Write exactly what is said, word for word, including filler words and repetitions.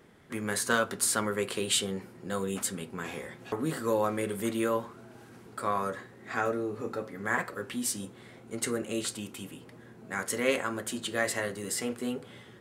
We messed up, it's summer vacation, no need to make my hair. A week ago I made a video called how to hook up your Mac or P C into an H D T V. Now today I'm going to teach you guys how to do the same thing